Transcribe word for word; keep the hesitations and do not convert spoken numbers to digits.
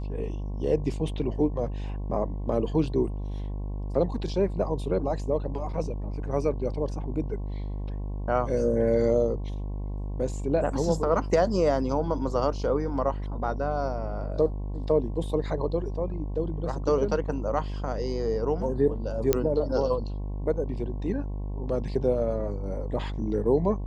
يأدّي في وسط الوحود مع مع مع الوحوش دول. فأنا ما كنتش شايف لأ عنصرية بالعكس ده هو كان معاه Hazard على فكرة Hazard يعتبر صاحبه جدًا. آه. آآ بس لأ لأ بس هو ب استغربت يعني يعني هو ما ما ظهرش أوي أمّا راح بعدها الدوري الإيطالي، بُص هاقول لك حاجة هو الدوري الإيطالي دوري راح مناسب الدوري جدًا الإيطالي كان راح إيه روما فير والّا فير لأ، لأ فيورنتينا هو الأول؟ بدأ بفيورنتينا وبعد كده راح لروما.